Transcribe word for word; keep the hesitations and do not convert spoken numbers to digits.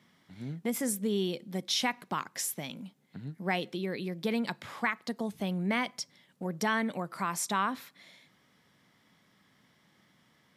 Mm-hmm. This is the the checkbox thing, mm-hmm. right? That you're you're getting a practical thing met or done or crossed off.